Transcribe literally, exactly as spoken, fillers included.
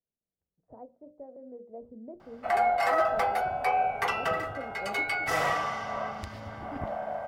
zeigt sich darin, mit welchen Mitteln